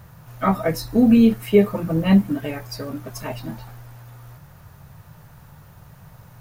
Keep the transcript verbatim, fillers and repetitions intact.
Auch als Ugi-Vier-Komponenten-Reaktion bezeichnet.